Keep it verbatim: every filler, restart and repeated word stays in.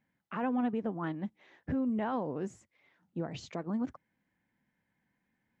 I don't want to be the one who knows you are struggling with